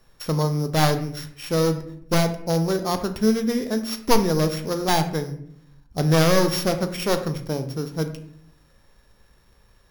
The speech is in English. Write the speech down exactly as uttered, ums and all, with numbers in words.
Some of the Bidens showed that only opportunity and stimulus were lacking. A narrow set of circumstances had